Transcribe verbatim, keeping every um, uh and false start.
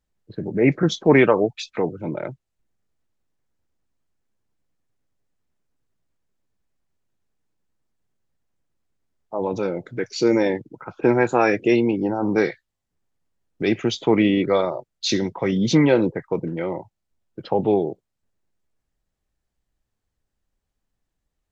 이제 뭐 메이플 스토리라고 혹시 들어보셨나요? 아, 맞아요. 그 넥슨의 같은 회사의 게임이긴 한데, 메이플 스토리가 지금 거의 이십 년이 됐거든요. 저도,